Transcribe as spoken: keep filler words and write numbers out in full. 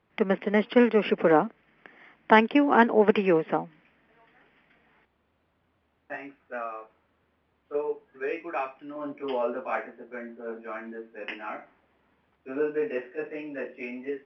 to Mister Nischal Joshipura. Thank you, and over to you, sir. Thanks. Uh, so, very good afternoon to all the participants who have joined this webinar. We will be discussing the changes